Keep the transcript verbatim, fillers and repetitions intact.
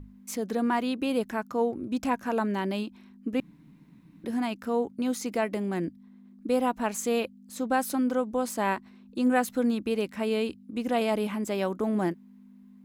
सोद्रोमारि बेरेखाखौ बिथा खालामनानै ब्रिटिश होनायखौ नेवसिगारदोंमोन, बेराफार्से सुभाष चन्द्र बसआ इंराजफोरनि बेरेखायै बिग्रायारि हानजायाव दंमोन।